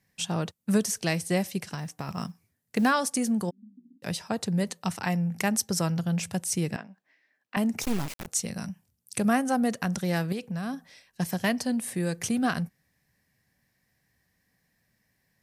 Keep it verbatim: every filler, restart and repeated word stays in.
schaut, wird es gleich sehr viel greifbarer. Genau aus diesem Grund nehme ich euch heute mit auf einen ganz besonderen Spaziergang. Einen Klimaspaziergang. Gemeinsam mit Andrea Wegner, Referentin für Klimaanpassung